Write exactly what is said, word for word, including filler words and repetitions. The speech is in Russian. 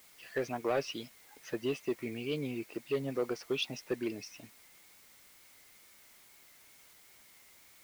всех разногласий, содействия примирению и укрепления долгосрочной стабильности.